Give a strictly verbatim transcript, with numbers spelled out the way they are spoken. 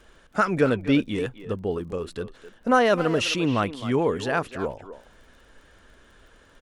I'm gonna beat you, the bully boasted, and I haven't a machine like yours after all.